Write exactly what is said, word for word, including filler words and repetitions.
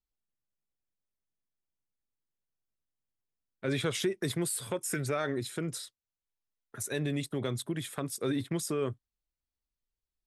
Also ich verstehe, ich muss trotzdem sagen, ich finde das Ende nicht nur ganz gut, ich fand's, also ich musste